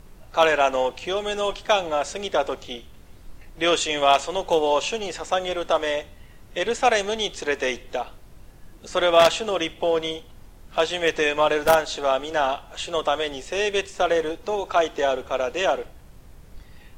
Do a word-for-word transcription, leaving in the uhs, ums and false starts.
彼らの清めの期間が過ぎたとき、両親はその子を主に捧げるため、エルサレムに連れて行った。それは主の律法に、初めて生まれる男子は皆主のために性別されると書いてあるからである。